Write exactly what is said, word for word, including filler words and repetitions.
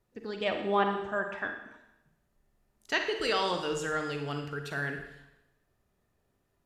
Typically get one per turn. Technically, all of those are only one per turn.